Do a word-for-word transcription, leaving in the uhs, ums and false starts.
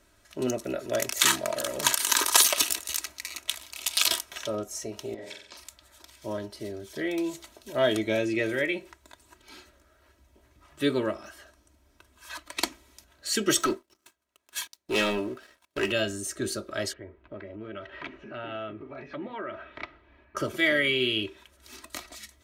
I'm gonna open up mine tomorrow. So let's see here. One, two, three. Alright, you guys, you guys ready? Vigoroth. Super Scoop. You know, what it does is it scoops up ice cream. Okay, moving on. Um, Amora. Clefairy.